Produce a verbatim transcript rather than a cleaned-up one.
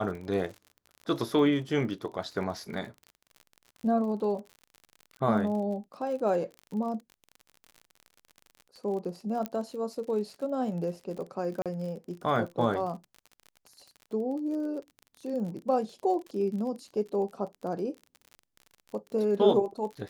あるんで、ちょっとそういう準備とかしてますね。なるほど。あはい。の、海外、まあ、そうですね。私はすごい少ないんですけど、海外に行くこはい、はい。とが、どういう準備、まあ、飛行機のチケットを買ったり、ホテルそうを取っ